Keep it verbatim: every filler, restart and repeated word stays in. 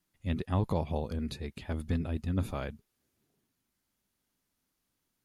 and alcohol intake have been identified.